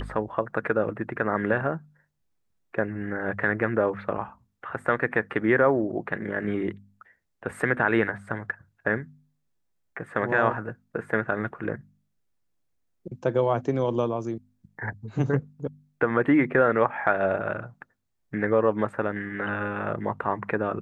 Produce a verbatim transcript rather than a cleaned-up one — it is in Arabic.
بص، هو خلطة كده والدتي كان عاملاها. كان كانت جامدة أوي بصراحة. السمكة كانت كبيرة، وكان يعني تسمت علينا السمكة، فاهم؟ كانت سمكة واو، واحدة تسمت علينا كلنا. انت جوعتني والله العظيم. طب ما تيجي كده نروح آه، نجرب مثلا آه، مطعم كده